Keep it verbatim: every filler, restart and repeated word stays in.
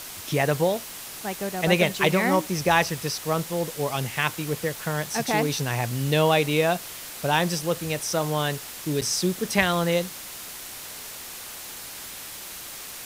gettable. Like Odell and again, Junior? I don't know if these guys are disgruntled or unhappy with their current situation. Okay. I have no idea. But I'm just looking at someone who is super talented,